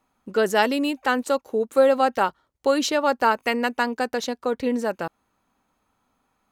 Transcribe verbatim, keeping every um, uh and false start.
गजालींनी तांचो खूब वेळ वता पयशे वता तेन्ना तांकां तशें कठीण जाता.